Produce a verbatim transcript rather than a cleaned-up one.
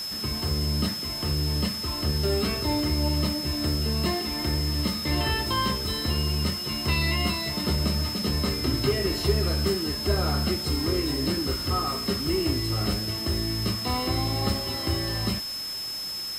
Get a shiver in the dark, it's raining in the park, but meantime